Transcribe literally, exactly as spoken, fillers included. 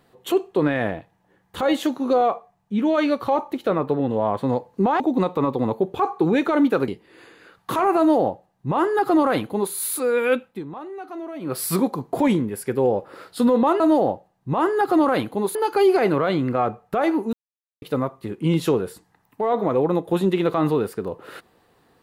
ちょっとね、体色が、色合いが変わってきたなと思うのは、その、前っぽくなったなと思うのは、こうパッと上から見たとき、体の真ん中のライン、このスーっていう真ん中のラインがすごく濃いんですけど、その真ん中の、真ん中のライン、この真ん中以外のラインがだいぶ薄くなってきたなっていう印象です。これはあくまで俺の個人的な感想ですけど、